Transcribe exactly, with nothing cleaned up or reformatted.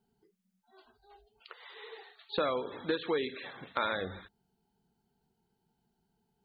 So this week, I